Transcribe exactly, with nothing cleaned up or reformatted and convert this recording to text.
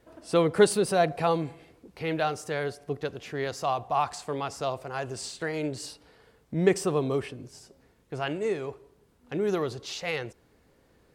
So when Christmas had come, came downstairs, looked at the tree, I saw a box for myself, and I had this strange mix of emotions because I knew, I knew there was a chance.